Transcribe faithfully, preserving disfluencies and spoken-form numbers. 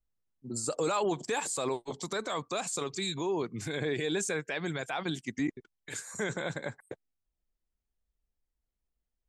بالظبط، لا وبتحصل وبتتقطع وبتحصل وبتيجي جون هي لسه هتتعمل، ما هتعمل كتير